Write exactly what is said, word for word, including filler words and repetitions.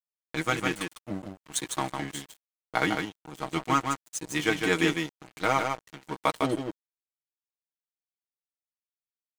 elle va le mettre où, où c'est ça en plus? Bah oui, aux heures de pointe, c'est déjà le gavé. Donc là, on ne voit pas trop.